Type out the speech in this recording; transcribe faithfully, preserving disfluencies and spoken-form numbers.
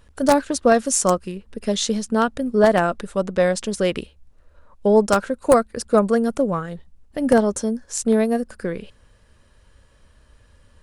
The doctor's wife is sulky because she has not been let out before the barrister's lady. Old Doctor Cork is grumbling at the wine, and Guttleton sneering at the cookery.